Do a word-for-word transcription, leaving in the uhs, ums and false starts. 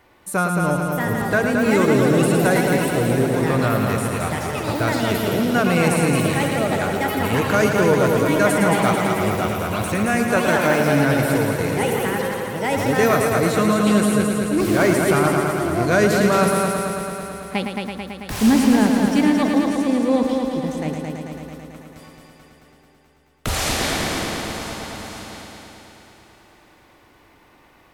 さんのふたりによるニュース対決ということなんですが、果たしてどんな名推理や名回答が飛び出すのか、目が離せない戦いになりそうです。それでは最初のニュース、平井さんお願いします。はい、まずはこちらの音声をお聞きください。